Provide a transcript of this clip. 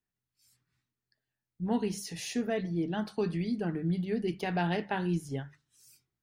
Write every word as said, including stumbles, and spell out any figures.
Maurice Chevalier l'introduit dans le milieu des cabarets parisiens.